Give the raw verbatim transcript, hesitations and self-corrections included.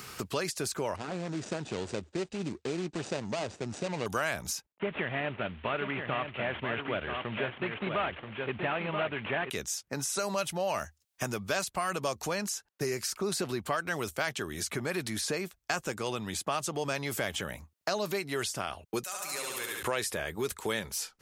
the place to score high-end essentials at fifty to eighty percent less than similar brands. Get your hands on buttery soft cashmere sweaters from just sixty bucks, Italian leather jackets, and so much more. And the best part about Quince, they exclusively partner with factories committed to safe, ethical, and responsible manufacturing. Elevate your style without the elevated price tag with Quince.